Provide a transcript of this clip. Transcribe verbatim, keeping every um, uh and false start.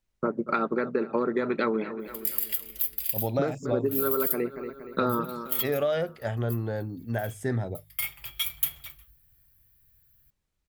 فبيبقى بجد الحوار جامد قوي يعني. طب والله بس حلو فدي اللي أوي. انا بقول لك عليه. طب اه. بص، ايه رأيك احنا ن- نقسمها بقى؟